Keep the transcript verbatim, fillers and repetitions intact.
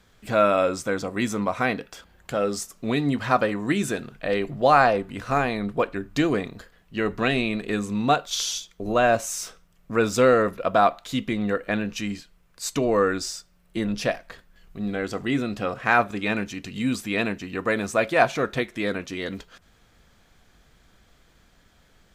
because there's a reason behind it. Because when you have a reason, a why behind what you're doing, your brain is much less reserved about keeping your energy stores in check. When there's a reason to have the energy, to use the energy, your brain is like, yeah, sure, take the energy. And